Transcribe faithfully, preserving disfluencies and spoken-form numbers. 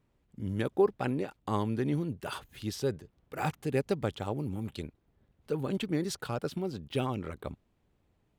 مےٚ کوٚر پننہ آمدنی ہُند دہَ فی صد پریٚتھ ریتھ بچاون ممکن، تہٕ وۄنۍ چھ میٲنس کھاتس منٛز جان رقم